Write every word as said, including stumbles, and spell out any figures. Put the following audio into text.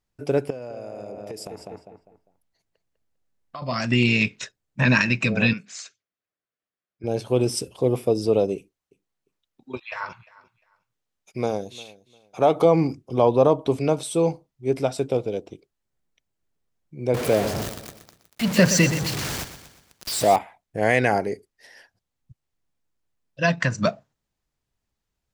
تلاتة تسعة. طبعا عليك. انا عليك يا تمام. برنس. ماشي، خد الس- خد الفزورة دي. قول يا عم. ماشي. رقم لو ضربته في نفسه يطلع ستة وتلاتين، ده كام؟ ستة في ستة. صح، يا عيني عليك. ركز بقى.